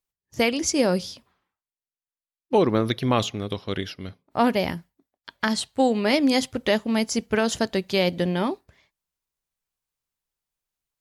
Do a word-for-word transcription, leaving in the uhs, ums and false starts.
Θέλεις ή όχι? Μπορούμε να δοκιμάσουμε να το χωρίσουμε. Ωραία. Ας πούμε, μιας που το έχουμε έτσι πρόσφατο και έντονο,